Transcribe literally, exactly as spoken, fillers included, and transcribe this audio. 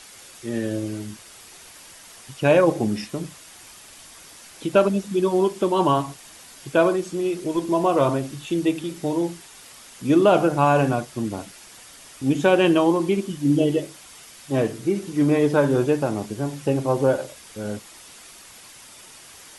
Ee, hikaye okumuştum. Kitabın ismini unuttum ama kitabın ismini unutmama rağmen içindeki konu yıllardır halen aklımda. Müsaadenle onu bir iki cümleyle, evet, bir iki cümleyle sadece özet anlatacağım. Seni fazla e,